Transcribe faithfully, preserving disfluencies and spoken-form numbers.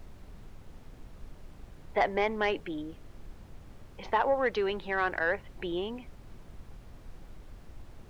That men might be. Is that what we're doing here on earth, being?